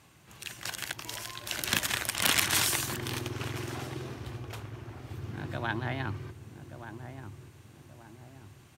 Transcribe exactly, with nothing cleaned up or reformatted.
Các bạn thấy không? Các bạn thấy không?